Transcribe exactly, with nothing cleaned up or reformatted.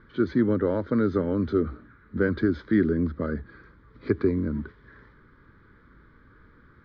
Just he went off on his own to vent his feelings by hitting and